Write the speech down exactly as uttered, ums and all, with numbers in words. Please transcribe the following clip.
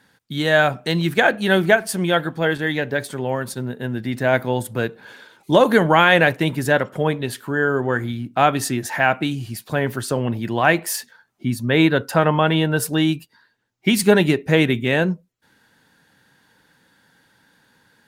Yeah, and you've got you know you've got some younger players there. You got Dexter Lawrence in the in the D tackles, but Logan Ryan, I think, is at a point in his career where he obviously is happy. He's playing for someone he likes. He's made a ton of money in this league. He's going to get paid again.